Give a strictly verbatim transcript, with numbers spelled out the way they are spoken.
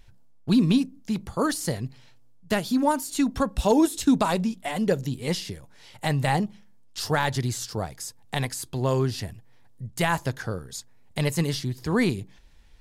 We meet the person that he wants to propose to by the end of the issue. And then tragedy strikes, an explosion, death occurs, and it's in issue three